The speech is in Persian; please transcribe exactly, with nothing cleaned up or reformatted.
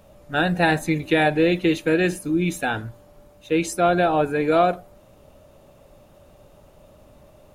من تحصیل کرده کشور سوئیسم. شش سال آزگار